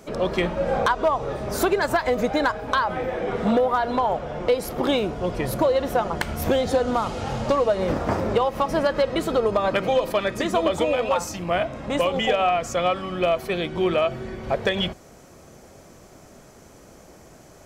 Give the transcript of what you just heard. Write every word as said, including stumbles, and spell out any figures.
OK. Ah bon, ceux qui n'ont invité na âme, moralement, esprit, OK. Spirituellement, tout le bagage. Il y a forcé à être biso de l'obarat. Mais pour fanatique, moi si moi, Babi à Sarah Lula Ferrego là, atteint